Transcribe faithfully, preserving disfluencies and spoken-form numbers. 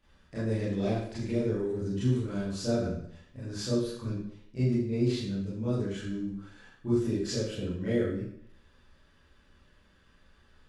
and they had laughed together over the juvenile seven and the subsequent indignation of the mothers who, with the exception of Mary,